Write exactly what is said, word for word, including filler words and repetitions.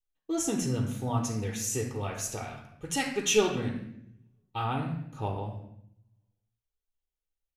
Listen to them flaunting their sick lifestyle. Protect the children. I call